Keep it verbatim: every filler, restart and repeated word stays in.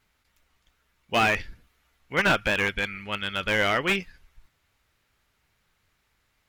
Why, we're not better than one another, are we?